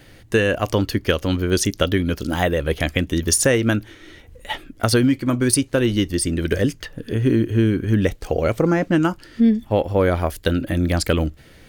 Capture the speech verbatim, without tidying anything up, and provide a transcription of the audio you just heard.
det, att de tycker att de behöver sitta dygnet. Nej, det är väl kanske inte i och för sig, men alltså hur mycket man behöver sitta, det är givetvis individuellt. Hur, hur, hur lätt har jag för de här ämnena? Mm. Har, har jag haft en, en ganska lång